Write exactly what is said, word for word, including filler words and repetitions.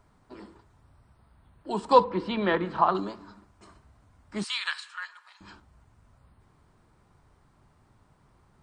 उसको किसी marriage hall में, किसी रेस्टोरेंट